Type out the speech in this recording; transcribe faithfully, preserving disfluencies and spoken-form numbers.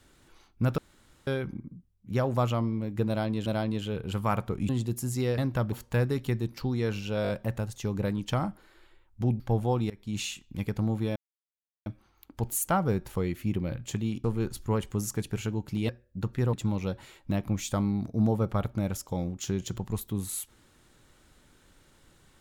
Natomiast ja uważam generalnie, generalnie że, że warto iść decyzję wtedy, kiedy czujesz, że etat cię ogranicza, budź powoli jakieś, jak ja to mówię, podstawy twojej firmy, czyli spróbować pozyskać pierwszego klienta, dopiero być może na jakąś tam umowę partnerską, czy, czy po prostu z